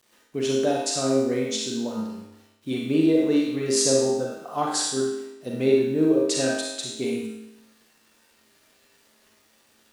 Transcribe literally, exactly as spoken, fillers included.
which at that time ranged in London. He immediately reassembled them at Oxford and made a new attempt to gain